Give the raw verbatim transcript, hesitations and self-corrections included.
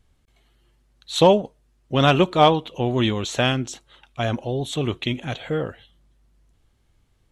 So, when I look out over your sands, I am also looking at her.